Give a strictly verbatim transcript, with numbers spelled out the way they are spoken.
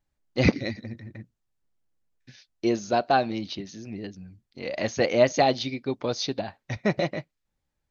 Exatamente, esses mesmo. É, Essa, essa é a dica que eu posso te dar.